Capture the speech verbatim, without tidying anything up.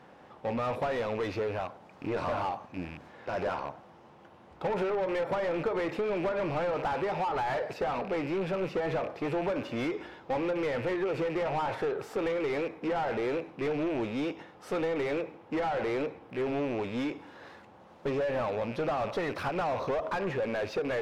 我们欢迎魏先生。你好，好，嗯，大家好。同时，我们也欢迎各位听众、观众朋友打电话来向魏金生先生提出问题。我们的免费热线电话是四零零一二零零五五一，四零零一二零零五五一。魏先生，我们知道这谈到核安全呢，现在